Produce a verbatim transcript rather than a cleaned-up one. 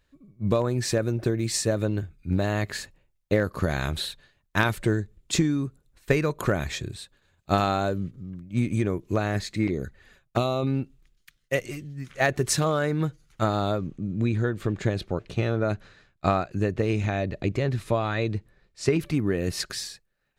Boeing seven thirty-seven MAX aircrafts after two fatal crashes, uh, you, you know, last year. Um, at the time, uh, we heard from Transport Canada uh, that they had identified safety risks